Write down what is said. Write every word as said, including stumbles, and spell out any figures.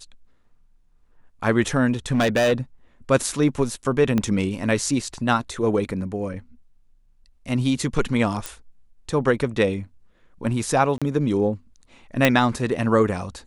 I returned to my bed, but sleep was forbidden to me, and I ceased not to awaken the boy. And he to put me off, till break of day, when he saddled me the mule, and I mounted and rode out,